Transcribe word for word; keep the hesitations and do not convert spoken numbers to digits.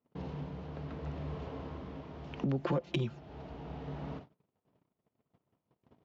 Буква И.